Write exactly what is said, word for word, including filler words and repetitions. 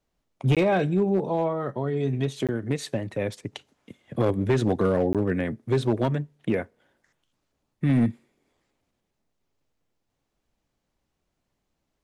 Yeah, you are, or in Mister Miss Fantastic, uh, Visible Girl, whatever her name, Visible Woman. Yeah. Hmm.